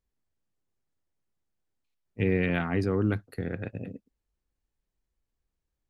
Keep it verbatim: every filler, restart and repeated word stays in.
آه، عايز اقول لك، آه،